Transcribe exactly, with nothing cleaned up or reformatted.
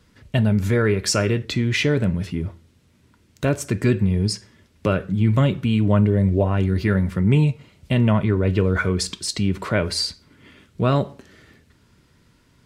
and I'm very excited to share them with you. That's the good news, but you might be wondering why you're hearing from me and not your regular host, Steve Krause. Well,